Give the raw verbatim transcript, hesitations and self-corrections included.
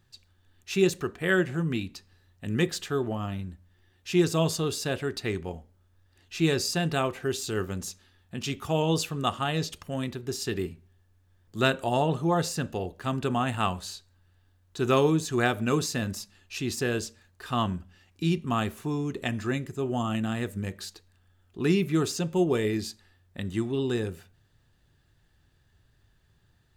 She has prepared her meat and mixed her wine. She has also set her table. She has sent out her servants, and she calls from the highest point of the city. Let all who are simple come to my house. To those who have no sense, she says, Come, eat my food and drink the wine I have mixed. Leave your simple ways, and you will live.